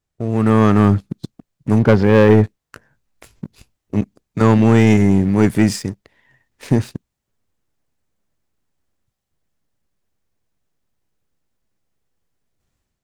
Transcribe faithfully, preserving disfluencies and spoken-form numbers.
Uh, no, no, nunca llegué ahí. Mm, No, muy, muy difícil.